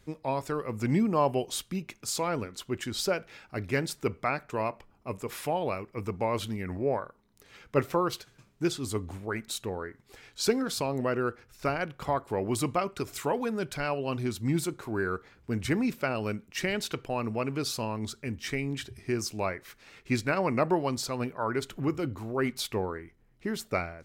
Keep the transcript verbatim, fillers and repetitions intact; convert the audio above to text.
author of the new novel Speak Silence, which is set against the backdrop of the fallout of the Bosnian War. But first, this is a great story. Singer-songwriter Thad Cockrell was about to throw in the towel on his music career when Jimmy Fallon chanced upon one of his songs and changed his life. He's now a number one selling artist with a great story. Here's Thad.